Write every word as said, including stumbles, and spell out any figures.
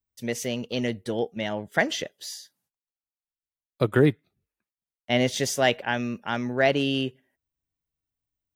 missing in adult male friendships. Agreed. And it's just like I'm I'm ready